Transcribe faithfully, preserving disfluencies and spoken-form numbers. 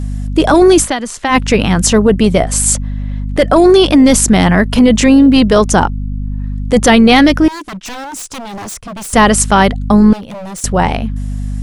The only satisfactory answer would be this, that only in this manner can a dream be built up, that dynamically the dream stimulus can be satisfied only in this way.